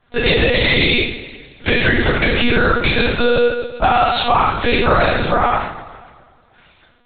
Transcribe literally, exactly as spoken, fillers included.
Hey, victory for computer is the uh, spot figure as rock.